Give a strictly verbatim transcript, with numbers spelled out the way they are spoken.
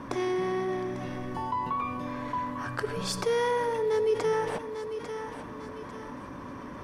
あくびして涙